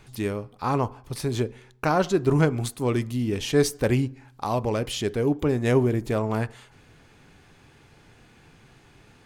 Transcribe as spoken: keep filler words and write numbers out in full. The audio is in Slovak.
diel. Áno, v podstate, že každé druhé mužstvo ligy je šesť tri alebo lepšie. To je úplne neuveriteľné.